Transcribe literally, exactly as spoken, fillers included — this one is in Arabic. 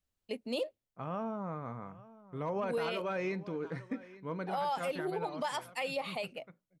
الاتنين. اه اللي هو تعالوا بقى ايه انتوا المهمة دي محدش اه عارف يعملها الهوهم بقى في اصلا. اي حاجة.